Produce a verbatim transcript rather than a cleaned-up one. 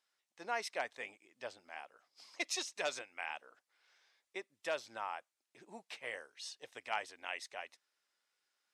The nice guy thing, it doesn't matter. It just doesn't matter. It does not. Who cares if the guy's a nice guy?